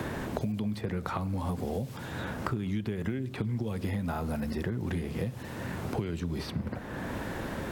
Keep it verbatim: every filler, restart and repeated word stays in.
공동체를 강화하고 그 유대를 견고하게 해 나아가는지를 우리에게 보여주고 있습니다.